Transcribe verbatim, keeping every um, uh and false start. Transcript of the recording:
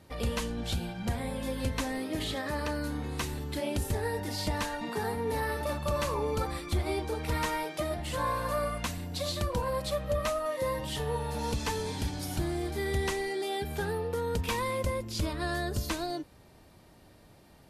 饮品满眼一罐忧伤，褪色的相框那条过我推不开的窗，只是我却不认出撕裂放不开的枷锁。